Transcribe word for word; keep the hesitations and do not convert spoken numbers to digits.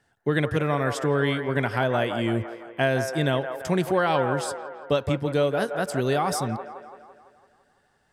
We're going to put it on our story. We're going to highlight you as, you know, twenty-four hours, but people go, that, that's really awesome.